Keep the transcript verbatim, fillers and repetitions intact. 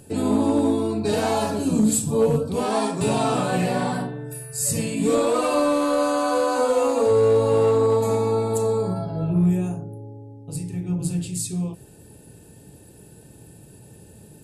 inundados por tua glória, Senhor. Aleluia. Nós entregamos a ti, Senhor.